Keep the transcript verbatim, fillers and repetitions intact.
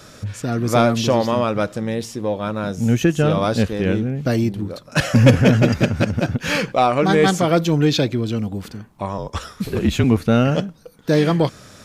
سر بزنم. و شما هم البته مرسی واقعا از نوش جان، خیلی بعید بود. به هر حال من, من فقط جمله شکیبا جانو گفتم. آها ایشون گفتن دقیقاً با